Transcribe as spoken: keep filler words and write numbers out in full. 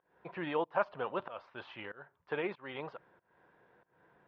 through the Old Testament with us this year. Today's readings